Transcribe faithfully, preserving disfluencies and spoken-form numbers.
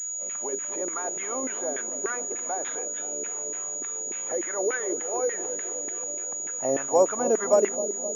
with Tim Matthews and Frank Bassett. Take it away, boys. And welcome in, everybody.